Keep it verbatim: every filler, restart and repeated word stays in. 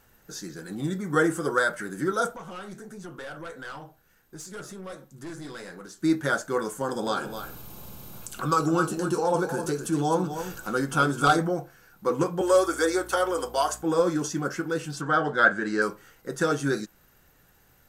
the season. And you need to be ready for the rapture. If you're left behind, you think things are bad right now, this is going to seem like Disneyland with a speed pass go to the front of the line. I'm not going to into all of it because it takes too long. I know your time is valuable. But look below the video title in the box below. You'll see my Tribulation Survival Guide video. It tells you